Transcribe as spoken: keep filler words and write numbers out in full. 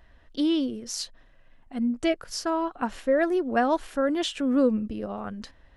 ease, and Dick saw a fairly well-furnished room beyond.